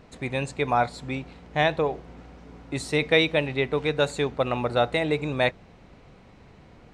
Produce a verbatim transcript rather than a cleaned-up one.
experience के marks भी हैं, तो इससे कई कैंडिडेटों के दस से ऊपर नंबर जाते हैं, लेकिन मैक